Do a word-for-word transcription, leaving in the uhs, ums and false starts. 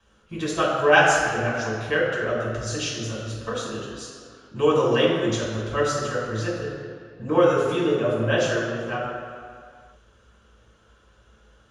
He does not grasp the natural character of the positions of his personages, nor the language of the persons represented, nor the feeling of measure without